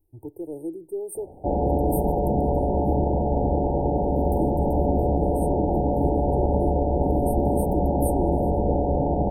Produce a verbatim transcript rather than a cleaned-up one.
un potere religioso